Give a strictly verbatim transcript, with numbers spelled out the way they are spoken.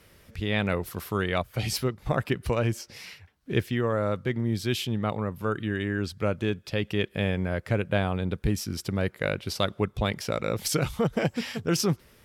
piano for free off Facebook Marketplace. If you are a big musician, you might want to avert your ears, but I did take it and uh, cut it down into pieces to make uh, just like wood planks out of. So there's some